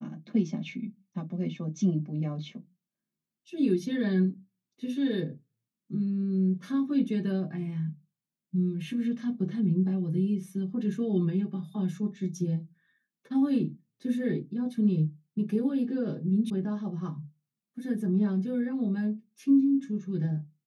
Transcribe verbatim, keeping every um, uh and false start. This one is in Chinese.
啊退下去，他不会说进一步要求。就有些人就是，嗯，他会觉得，哎呀，嗯，是不是他不太明白我的意思，或者说我没有把话说直接，他会就是要求你，你给我一个明确回答好不好，或者怎么样，就是让我们清清楚楚的。